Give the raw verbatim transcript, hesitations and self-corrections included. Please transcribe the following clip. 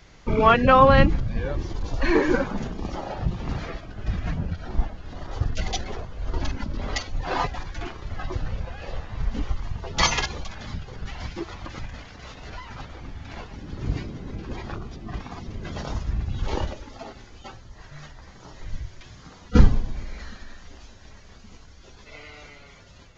One, Nolan? Yep.